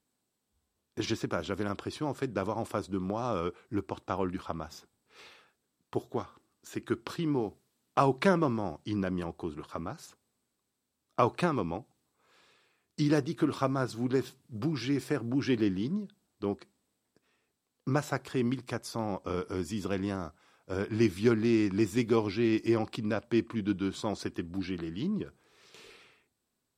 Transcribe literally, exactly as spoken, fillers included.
Je sais pas, j'avais l'impression en fait d'avoir en face de moi euh, le porte-parole du Hamas. Pourquoi ? C'est que Primo, à aucun moment, il n'a mis en cause le Hamas. À aucun moment. Il a dit que le Hamas voulait bouger, faire bouger les lignes, donc massacrer mille quatre cents euh, euh, Israéliens, euh, les violer, les égorger et en kidnapper plus de deux cents, c'était bouger les lignes.